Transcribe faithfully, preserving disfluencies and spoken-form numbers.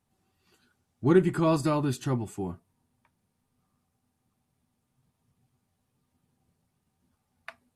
What have you caused all this trouble for?